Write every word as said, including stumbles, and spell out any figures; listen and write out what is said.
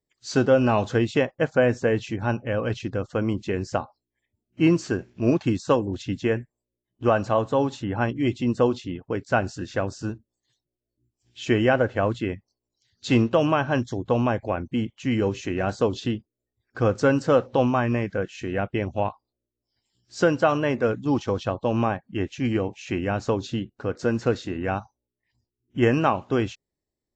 使得脑垂腺 F S H 和 L H 的分泌减少。因此，母体受乳期间，卵巢周期和月经周期会暂时消失。血压的调节，颈动脉和主动脉管壁具有血压受器，可侦测动脉内的血压变化。肾脏内的入球小动脉也具有血压受器，可侦测血压。眼脑对